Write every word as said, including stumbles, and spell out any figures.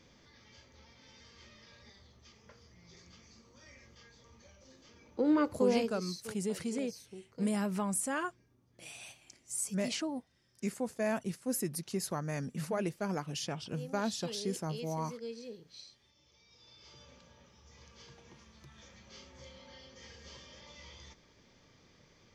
Projet comme Frisé Frisé. Mais avant ça, c'était mais chaud. Il faut faire, il faut s'éduquer soi-même. Il faut aller faire la recherche. Va chercher savoir.